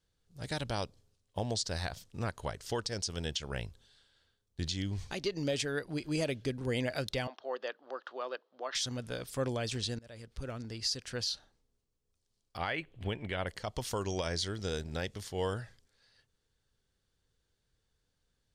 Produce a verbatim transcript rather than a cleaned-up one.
I got about almost a half, not quite, four-tenths of an inch of rain. Did you? I didn't measure. We we had a good rain, a downpour that worked well. It washed some of the fertilizers in that I had put on the citrus. I went and got a cup of fertilizer the night before.